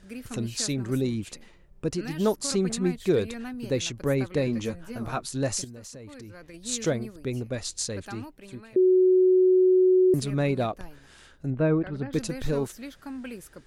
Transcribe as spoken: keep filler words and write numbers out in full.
Ethan seemed relieved, but it did not seem to me good that they should brave danger and perhaps lessen their safety, strength being the best safety. Through were made up, and though it was a bitter pill,